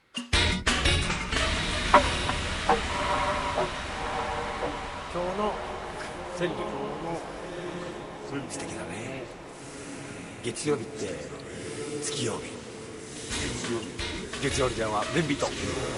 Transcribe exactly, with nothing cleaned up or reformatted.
今日のセリフ素敵だね。月曜日って月曜日、月曜日月曜日電話便秘と